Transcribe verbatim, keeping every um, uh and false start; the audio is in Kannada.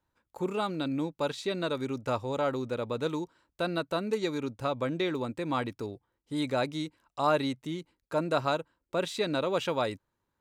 ಖುರ್ರಾಮನನ್ನು ಪರ್ಷಿಯನ್ನರ ವಿರುದ್ಧ ಹೋರಾಡುವುದರ ಬದಲು ತನ್ನ ತಂದೆಯ ವಿರುದ್ಧ ಬಂಡೇಳುವಂತೆ ಮಾಡಿತು, ಹೀಗಾಗಿ ಆ ರೀತಿ ಕಂದಹಾರ್ ಪರ್ಷಿಯನ್ನರ ವಶವಾಯಿತು.